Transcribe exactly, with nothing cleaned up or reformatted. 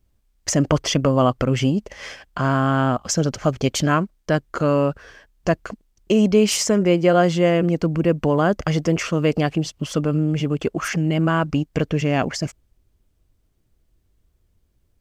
jsem potřebovala prožít a jsem za to fakt vděčná, tak, tak i když jsem věděla, že mě to bude bolet a že ten člověk nějakým způsobem v životě už nemá být, protože já už jsem v